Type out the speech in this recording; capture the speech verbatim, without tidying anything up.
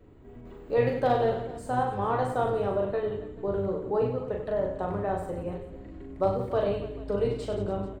எழுத்தாளர் ச மாடசாமி அவர்கள் ஒரு ஓய்வு பெற்ற தமிழாசிரியர். வகுப்பறை, தொழிற்சங்கம்,